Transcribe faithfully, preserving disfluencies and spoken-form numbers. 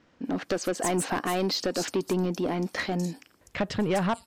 auf das, was einen vereint, statt auf die Dinge, die einen trennen. Katrin, ihr habt